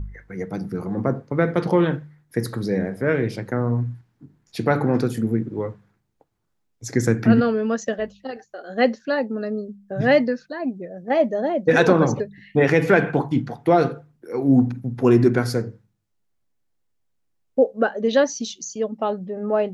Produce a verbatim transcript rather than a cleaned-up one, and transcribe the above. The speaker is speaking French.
Il n'y a, pas de- vraiment pas de problème, pas de problème. Faites ce que vous avez à faire et chacun. Je sais pas comment toi tu le vois. Est-ce que ça te Ah punit? non, mais moi, c'est red flag, ça. Red flag, mon ami. Red flag. Red, red. Mais Non, attends, parce que non. Mais red flag pour qui? Pour toi euh, ou pour les deux personnes? bon, bah, déjà, si, je- si on parle de moi et